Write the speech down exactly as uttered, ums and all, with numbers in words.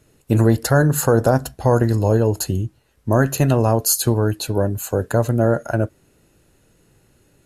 In return for that party loyalty, Martin allowed Stewart to run for governor and a